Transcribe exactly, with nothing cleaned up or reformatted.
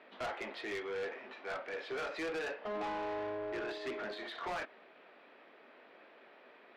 back into uh, into that bit. So that's the other the other sequence. It's quite